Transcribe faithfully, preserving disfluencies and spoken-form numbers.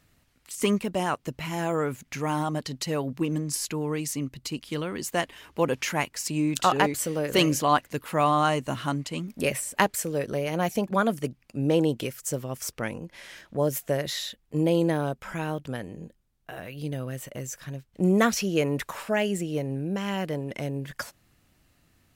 think about the power of drama to tell women's stories in particular? Is that what attracts you to oh, absolutely. Things like The Cry, The Hunting? Yes, absolutely. And I think one of the many gifts of Offspring was that Nina Proudman, uh, you know, as as kind of nutty and crazy and mad and, and